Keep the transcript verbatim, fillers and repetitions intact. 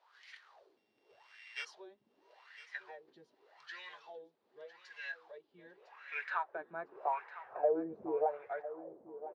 this way, and then just drilling a hole right into that right here for the talkback microphone, and I would just be running.